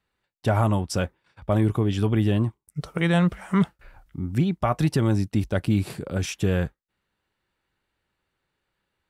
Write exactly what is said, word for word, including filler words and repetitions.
Ťahanovce. Pán Jurkovič, dobrý deň. Dobrý deň, prajem. Vy patrite medzi tých takých ešte